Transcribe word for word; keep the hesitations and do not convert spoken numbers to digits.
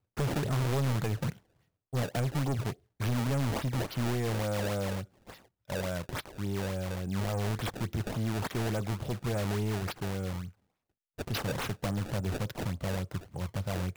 Ça, c'est un vrai nom de téléphone. Ouais, avec une GoPro. J'aime bien aussi tout ce qui est, euh, euh, tout ce qui est, euh, Nao, tout ce qui est petit, où est-ce que la GoPro peut aller, où est-ce que, euh, ça, ça te permet de faire des photos qu'on ne pourrait pas faire avec.